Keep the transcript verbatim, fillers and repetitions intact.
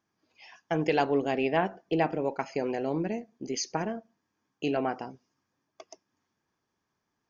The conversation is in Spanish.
Ante la vulgaridad y la provocación del hombre, dispara y lo mata.